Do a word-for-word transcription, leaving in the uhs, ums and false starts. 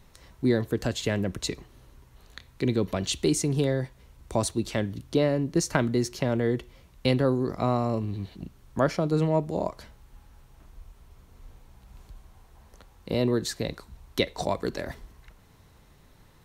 we are in for touchdown number two. Gonna go bunch spacing here, possibly countered again. This time it is countered, and our um, Marshawn doesn't want to block. And we're just gonna get clobbered there.